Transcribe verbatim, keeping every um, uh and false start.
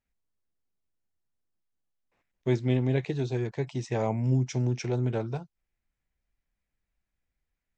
Pues mira, mira que yo sabía que aquí se daba mucho, mucho la esmeralda.